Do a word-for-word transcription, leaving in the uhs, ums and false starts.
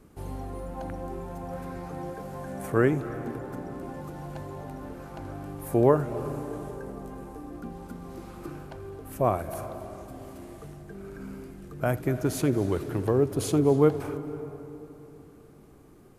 three, four, five. Back into single whip, convert it to single whip.